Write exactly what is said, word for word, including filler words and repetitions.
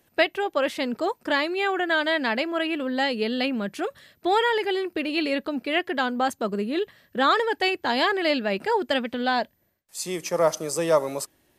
Petro Poroshenko கிரைமியாவுடனான நடைமுறையில் உள்ள எல்லை மற்றும் போராளிகளின் பிடியில் இருக்கும் கிழக்கு டான்பாஸ் பகுதியில் ராணுவத்தை தயார் நிலையில் வைக்க உத்தரவிட்டுள்ளார்.